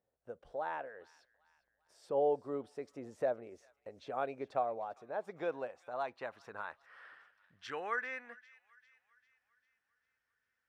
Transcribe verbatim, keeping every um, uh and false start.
The Platters, Soul Group sixties and seventies, and Johnny Guitar Watson. That's a good list. I like Jefferson High. Jordan